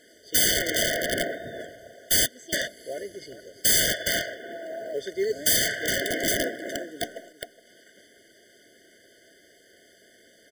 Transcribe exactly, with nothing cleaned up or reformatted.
cuarenta y cinco. Entonces tiene...